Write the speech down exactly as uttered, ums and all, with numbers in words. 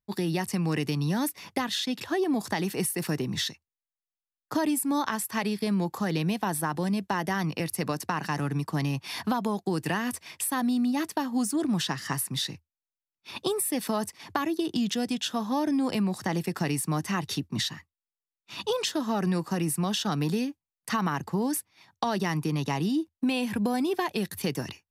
موقعیت مورد نیاز در شکل‌های مختلف استفاده میشه. کاریزما از طریق مکالمه و زبان بدن ارتباط برقرار میکنه و با قدرت، صمیمیت و حضور مشخص میشه. این صفات برای ایجاد چهار نوع مختلف کاریزما ترکیب میشن. این چهار نوع کاریزما شامل تمرکز، آینده‌نگری، مهربانی و اقتداره.